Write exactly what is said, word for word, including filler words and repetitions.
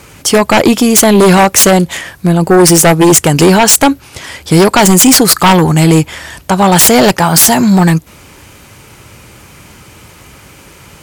joka ikisen lihakseen. Meillä on kuusisataaviisikymmentä lihasta ja jokaisen sisuskaluun, eli tavallaan selkä on semmoinen